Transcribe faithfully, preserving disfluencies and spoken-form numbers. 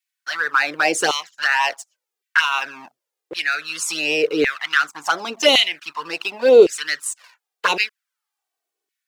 I remind myself that, um, you know, you see, you know, announcements on LinkedIn and people making moves, and it's having